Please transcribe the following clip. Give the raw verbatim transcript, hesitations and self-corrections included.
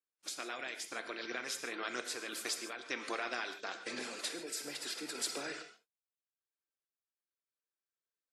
A la hora extra con el gran estreno anoche del festival Temporada Alta. Engel und Himmelsmächte steht uns bei.